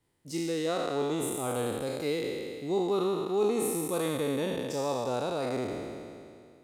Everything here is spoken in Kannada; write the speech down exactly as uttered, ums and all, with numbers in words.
ಜಿಲ್ಲೆಯ ಪೊಲೀಸ್ ಆಡಳಿತಕ್ಕೆ ಒಬ್ಬರು ಪೊಲೀಸ್ ಸೂಪರಿಂಟೆಂಡೆಂಟ್ ಜವಾಬ್ದಾರರಾಗಿರುವರು.